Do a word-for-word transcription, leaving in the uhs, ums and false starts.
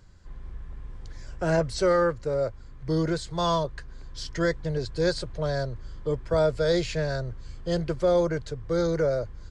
I observed the Buddhist monk, strict in his discipline of privation and devoted to Buddha,